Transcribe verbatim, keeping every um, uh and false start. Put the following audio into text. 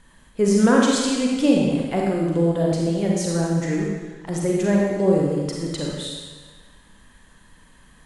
"His Majesty the King," echoed Lord Antony and Sir Andrew, as they drank loyally to the toast.